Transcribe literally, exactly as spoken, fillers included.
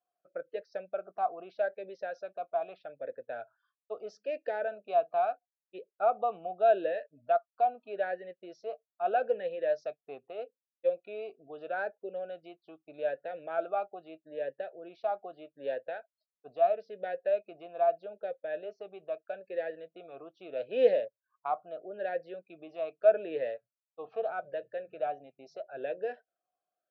प्रत्यक्ष संपर्क था, उड़ीसा के भी शासक का पहले संपर्क था। तो इसके कारण क्या था कि अब मुगल दक्कन की राजनीति से अलग नहीं रह सकते थे, क्योंकि गुजरात को उन्होंने जीत चुक लिया था, मालवा को जीत लिया था, उड़ीसा को जीत लिया था। तो जाहिर सी बात है कि जिन राज्यों का पहले से भी दक्कन की राजनीति में रुचि रही है, आपने उन राज्यों की विजय कर ली है, तो फिर आप दक्कन की राजनीति से अलग